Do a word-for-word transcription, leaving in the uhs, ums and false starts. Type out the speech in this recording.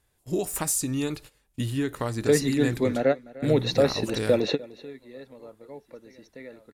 hochfaszinierend, wie hier quasi das Elend und, muudest asjadest peale söögi ja esmatarbekaupada, siis tegelikult